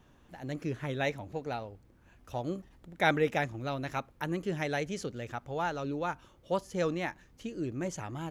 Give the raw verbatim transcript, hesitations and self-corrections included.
อันนั้นคือไฮไลท์ของพวกเราของการบริการของเรานะครับอันนั้นคือไฮไลท์ที่สุดเลยครับเพราะว่าเรารู้ว่าโฮสเทลเนี่ยที่อื่นไม่สามารถ